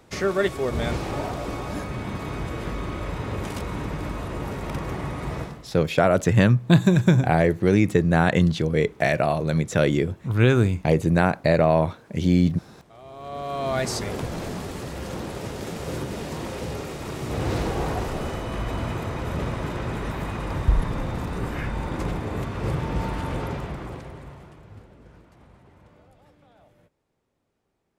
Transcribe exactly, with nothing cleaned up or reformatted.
Sure ready for it, man. So shout out to him. I really did not enjoy it at all, let me tell you. Really? I did not at all. He... Oh, I see.